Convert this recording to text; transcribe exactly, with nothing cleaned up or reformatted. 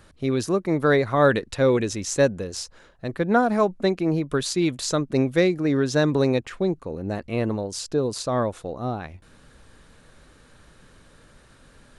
He was looking very hard at Toad as he said this, and could not help thinking he perceived something vaguely resembling a twinkle in that animal's still sorrowful eye.